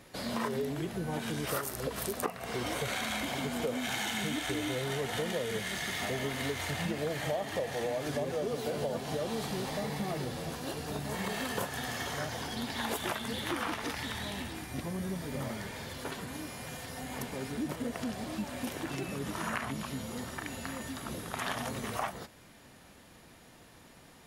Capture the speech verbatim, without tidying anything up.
I midten var det lidt rigtig. Det er helt det. Jeg har hørt dummer jo. Jeg vil lægge til fire år kvartstop, og alle andre er på stemmer. Jeg er jo sådan lidt fremsnakket. Nu kommer lidt om det der.